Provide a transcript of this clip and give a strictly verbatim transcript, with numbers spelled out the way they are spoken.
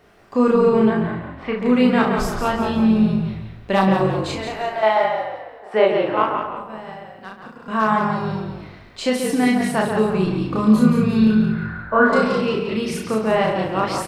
korun, figury na uskladnění, brambory červené, zelí hladkové, na kruhání, česnek sadbový i konzumní, ořechy lískové i vlašské,